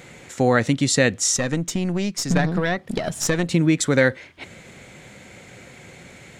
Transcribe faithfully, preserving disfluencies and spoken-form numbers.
for, I think you said seventeen weeks. Is mm-hmm. that correct? Yes. seventeen weeks where they're